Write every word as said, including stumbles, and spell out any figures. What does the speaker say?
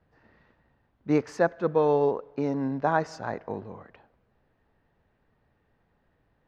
be acceptable in thy sight, O Lord,